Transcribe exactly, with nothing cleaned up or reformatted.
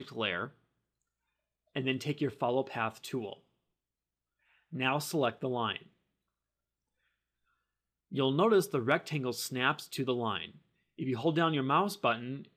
layer, and then take your Follow Path tool. Now select the line. You'll notice the rectangle snaps to the line. If you hold down your mouse button,